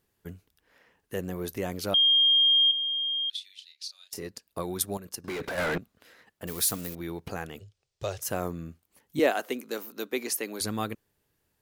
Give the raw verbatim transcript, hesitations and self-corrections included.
Then there was the anxiety. I was hugely excited. I always wanted to be a parent, and it was something we were planning. But um, yeah, I think the the biggest thing was, am I going